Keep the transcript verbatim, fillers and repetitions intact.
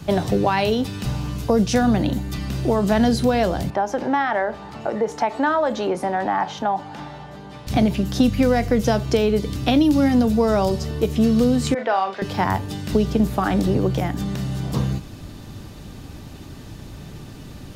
in Hawaii or Germany or Venezuela. It doesn't matter. This technology is international. And if you keep your records updated anywhere in the world, if you lose your dog or cat, we can find you again.